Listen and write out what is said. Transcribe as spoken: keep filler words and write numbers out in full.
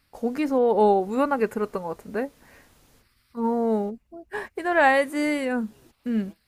거기서 어, 우연하게 들었던 것 같은데? 어, 이 노래 알지? 응.